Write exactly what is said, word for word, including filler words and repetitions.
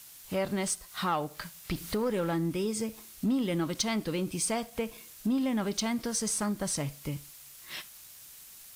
Ernest Hauck, pittore olandese, millenovecentoventisette millenovecentosessantasette.